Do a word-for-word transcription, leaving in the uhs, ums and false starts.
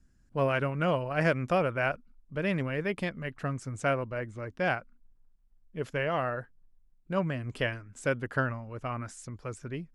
Well, I don't know. I hadn't thought of that. But anyway, they can't make trunks and saddlebags like that. If they are, no man can, said the colonel with honest simplicity.